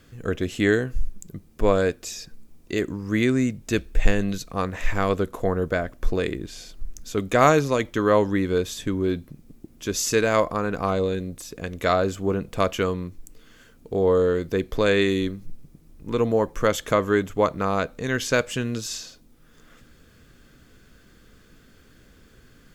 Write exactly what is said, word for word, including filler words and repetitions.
or to hear, but it really depends on how the cornerback plays. So guys like Darrelle Revis, who would just sit out on an island and guys wouldn't touch him, or they play a little more press coverage, whatnot, interceptions.